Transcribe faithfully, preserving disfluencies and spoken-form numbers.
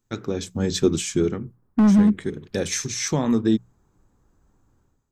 yaklaşmaya çalışıyorum. Hı hı. Çünkü ya şu şu anda değil